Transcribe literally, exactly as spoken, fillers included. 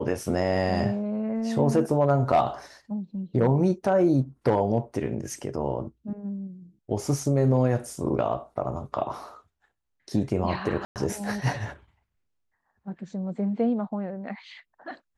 ですへね。小え。説もなんかうん、うん、うん。読みたいとは思ってるんですけど、うん。おすすめのやつがあったらなんか聞いてい回ってるやー、感じですね。もう、私も全然今本読んでない。